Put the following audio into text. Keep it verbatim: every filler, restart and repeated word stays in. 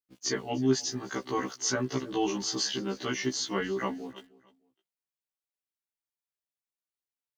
те области, на которых Центр должен сосредоточить свою работу.